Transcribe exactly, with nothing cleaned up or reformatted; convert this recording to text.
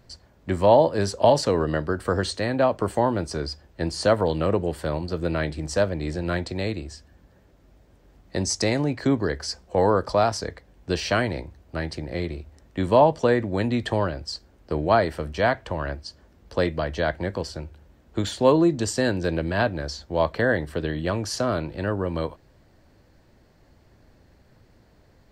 Duvall is also remembered for her standout performances in several notable films of the nineteen seventies and nineteen eighties. In Stanley Kubrick's horror classic, The Shining, nineteen eighty, Duvall played Wendy Torrance, the wife of Jack Torrance, played by Jack Nicholson, who slowly descends into madness while caring for their young son in a remote